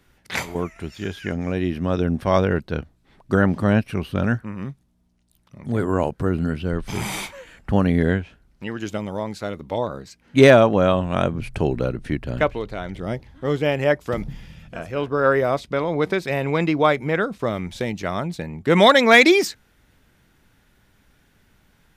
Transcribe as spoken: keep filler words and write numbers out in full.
I worked with this young lady's mother and father at the Graham Cranchel Center. Mm-hmm. Okay. We were all prisoners there for twenty years. You were just on the wrong side of the bars. Yeah, well, I was told that a few times. A couple of times, right? Roseanne Heck from uh, Hillsborough Area Hospital with us, and Wendy White Mitter from Saint John's. And good morning, ladies.